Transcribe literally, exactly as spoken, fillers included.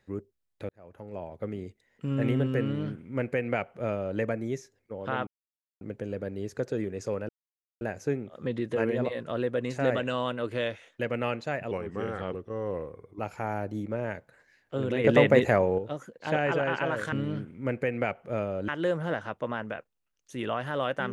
รูทแถวๆทองหล่อก็มีอันนี้มันเป็นมันเป็นแบบเอ่อเลบานีสเนาะมันมันเป็นเลบานีสก็จะอยู่ในโซนนั้นแหละซึ่งเมดิเตอร์เรเนียนอ๋อเลบานีสเลบานอนโอเคเลบานอนใช่อร่อยมากแล้วก็ราคาดีมากเออก็ต้องไปแถวใช่ๆๆมันเป็นแบบเอ่อเริ่มเท่าไหร่ครับประมาณแบบสี่ร้อย ห้าร้อยตาม